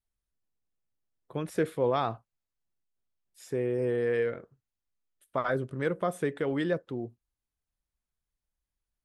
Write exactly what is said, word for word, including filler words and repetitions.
Quando você for lá, você faz o primeiro passeio, que é o Ilha Tour.